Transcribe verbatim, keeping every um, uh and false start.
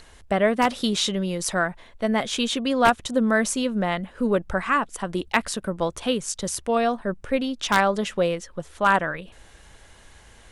Better that he should amuse her than that she should be left to the mercy of men who would perhaps have the execrable taste to spoil her pretty childish ways with flattery.